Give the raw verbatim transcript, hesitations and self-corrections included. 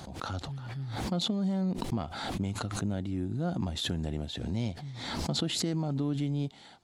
かとか、まあ、その辺、まあ、明確な理由がまあ必要になりますよね。まあ、そしてまあ同時に